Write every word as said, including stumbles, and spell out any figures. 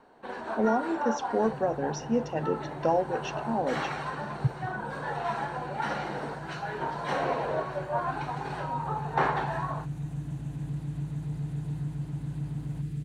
Along with his four brothers he attended Dulwich College.